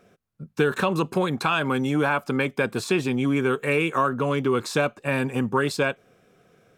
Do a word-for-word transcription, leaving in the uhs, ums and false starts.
there comes a point in time when you have to make that decision. You either A, are going to accept and embrace that